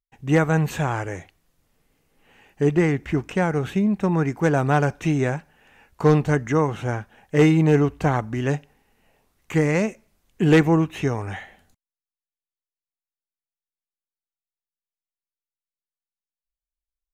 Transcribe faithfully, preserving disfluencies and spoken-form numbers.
di avanzare, ed è il più chiaro sintomo di quella malattia contagiosa e ineluttabile che è l'evoluzione.